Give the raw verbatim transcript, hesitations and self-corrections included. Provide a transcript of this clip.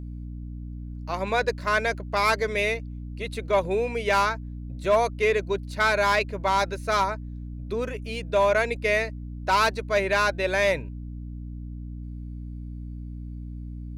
अहमद खानक पागमे किछु गहूम या जौ केर गुच्छा राखि बादशाह दुर्र ई दौरनिकेँ ताज पहिरा देलनि।